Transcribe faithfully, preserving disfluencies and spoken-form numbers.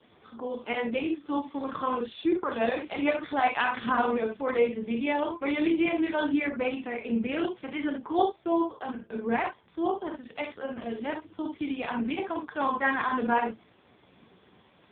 gekocht. En deze top vond ik gewoon super leuk. En die heb ik gelijk aangehouden voor deze video. Maar jullie zien hem nu wel hier beter in beeld. Het is een crop top, een wrap top. Het is echt een laptopje die je aan de binnenkant knoopt, daarna aan de buitenkant.